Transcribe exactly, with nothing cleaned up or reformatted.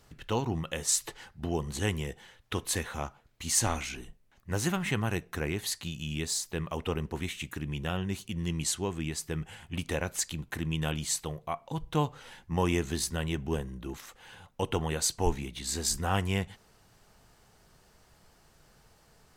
Scriptorum est, błądzenie, to cecha pisarzy. Nazywam się Marek Krajewski i jestem autorem powieści kryminalnych, innymi słowy jestem literackim kryminalistą, a oto moje wyznanie błędów, oto moja spowiedź, zeznanie.